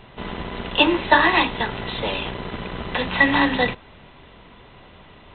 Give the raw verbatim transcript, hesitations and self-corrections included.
Inside I felt safe, but sometimes I